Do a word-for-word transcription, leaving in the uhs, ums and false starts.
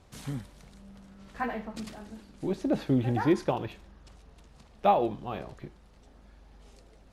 Hm. Kann einfach nicht anders. Wo ist denn das Vögelchen? Ich sehe es gar nicht. Da oben. Ah ja, okay.